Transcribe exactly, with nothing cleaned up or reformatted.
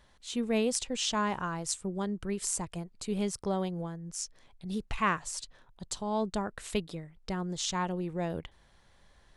She raised her shy eyes for one brief second to his glowing ones, and he passed, a tall, dark figure, down the shadowy road.